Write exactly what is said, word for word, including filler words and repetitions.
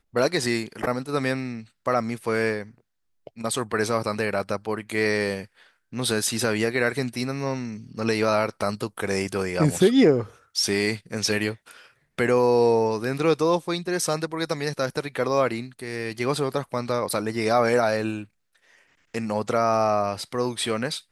¿Verdad que sí? Realmente también para mí fue una sorpresa bastante grata porque, no sé, si sabía que era argentino no, no le iba a dar tanto crédito, ¿En digamos. serio? Sí, en serio. Pero dentro de todo fue interesante porque también estaba este Ricardo Darín que llegó a hacer otras cuantas, o sea, le llegué a ver a él en otras producciones.